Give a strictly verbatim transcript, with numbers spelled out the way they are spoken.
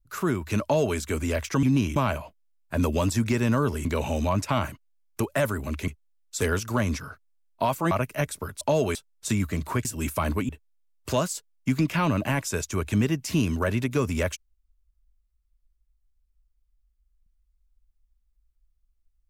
Crew can always go the extra mile, and the ones who get in early go home on time. So everyone can. There's Grainger, offering product experts always so you can quickly find what you need. Plus, you can count on access to a committed team ready to go the extra.